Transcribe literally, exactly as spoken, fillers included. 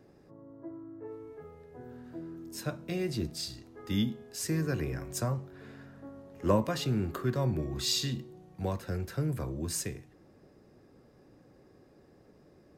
出埃及记第三十两章，老百姓看到摩西，毛腾腾勿下山。